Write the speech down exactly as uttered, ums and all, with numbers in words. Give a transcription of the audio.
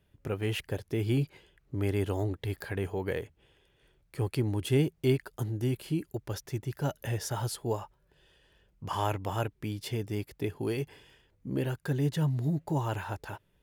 प्रवेश करते ही मेरे रोंगटे खड़े हो गए, क्योंकि मुझे एक अनदेखी उपस्थिति का एहसास हुआ। बार बार पीछे देखते हुए मेरा कलेजा मुँह को आ रहा था।